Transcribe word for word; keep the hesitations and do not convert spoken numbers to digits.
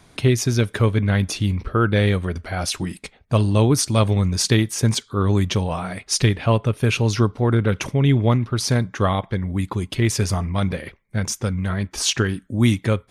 cases of COVID nineteen per day over the past week, the lowest level in the state since early July. State health officials reported a twenty-one percent drop in weekly cases on Monday. That's the ninth straight week of